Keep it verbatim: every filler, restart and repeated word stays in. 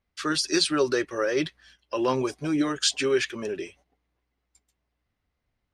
First Israel Day Parade, along with New York's Jewish community.